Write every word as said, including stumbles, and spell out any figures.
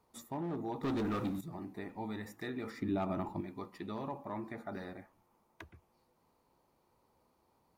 Lo sfondo vuoto dell'orizzonte, ove le stelle oscillavano come gocce d'oro pronte a cadere.